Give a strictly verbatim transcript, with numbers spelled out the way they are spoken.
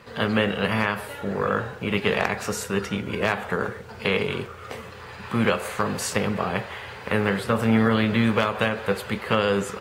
a minute and a half for you to get access to the T V after a boot up from standby. And there's nothing you really do about that. That's because